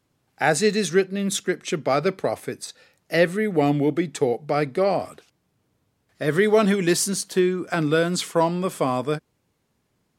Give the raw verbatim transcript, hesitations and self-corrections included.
As it is written in Scripture by the prophets, everyone will be taught by God. Everyone who listens to and learns from the Father